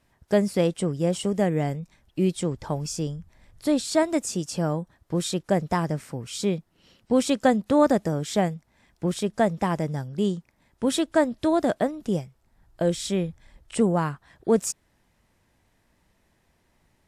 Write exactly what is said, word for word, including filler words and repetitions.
跟随主耶稣的人，与主同行，最深的祈求不是更大的服事，不是更多的得胜，不是更大的能力，不是更多的恩典，而是主啊，我